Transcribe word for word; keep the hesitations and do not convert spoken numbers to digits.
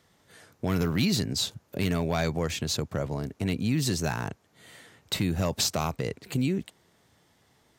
one of the reasons, you know, why abortion is so prevalent, and it uses that to help stop it. Can you